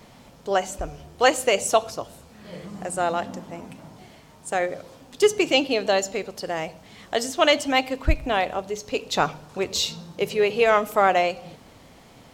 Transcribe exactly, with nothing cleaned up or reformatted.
bless them. Bless their socks off, as I like to think. So just be thinking of those people today. I just wanted to make a quick note of this picture, which, if you were here on Friday,